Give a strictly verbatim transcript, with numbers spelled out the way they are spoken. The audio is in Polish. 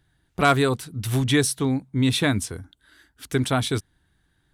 prawie od dwudziestu miesięcy. W tym czasie